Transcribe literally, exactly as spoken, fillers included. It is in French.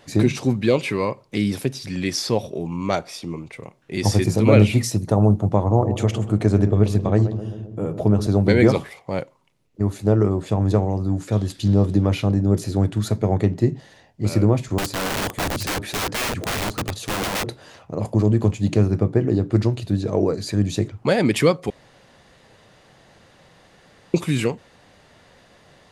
que C'est, je trouve bien, tu vois. Et en fait, il les sort au maximum, tu vois. Et en fait, c'est c'est ça. Maléfique, dommage. c'est littéralement une pompe à argent. Et tu vois, je trouve que Casa de Papel, c'est pareil. Euh, première saison Même banger. exemple, ouais. Et au final, euh, au fur et à mesure genre, de vous faire des spin-offs, des machins, des nouvelles saisons et tout, ça perd en qualité. Et c'est Bah, dommage, tu vois. C'est alors que ça aurait pu s'arrêter, du coup, on serait parti sur la route. Alors qu'aujourd'hui, quand tu dis Casa de Papel, il y a peu de gens qui te disent ah ouais, série du siècle. ouais, mais tu vois, pour conclusion.